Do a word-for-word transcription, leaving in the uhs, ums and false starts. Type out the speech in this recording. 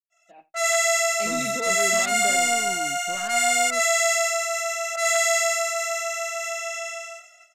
Yeah. And you don't remember. Wow.